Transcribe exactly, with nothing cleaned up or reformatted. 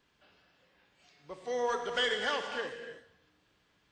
before debating health care.